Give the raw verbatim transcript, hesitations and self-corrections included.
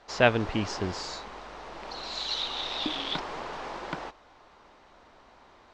Seven pieces.